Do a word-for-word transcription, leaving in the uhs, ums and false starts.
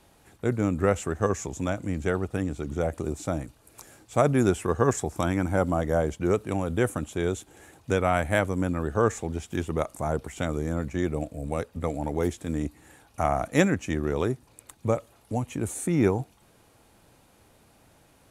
They're doing dress rehearsals, and that means everything is exactly the same. So I do this rehearsal thing and have my guys do it. The only difference is that I have them in the rehearsal just use about five percent of the energy. Don't, don't want to waste any uh, energy really, but I want you to feel